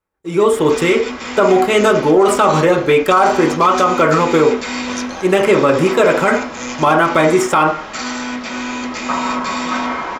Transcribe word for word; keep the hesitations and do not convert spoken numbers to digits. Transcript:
इहो सोचे त मूंखे इन गोड़ सां भरियल बेकार फ्रिज मां कमु कढणो पियो। इन खे वधीक रखण माना पंहिंजी सान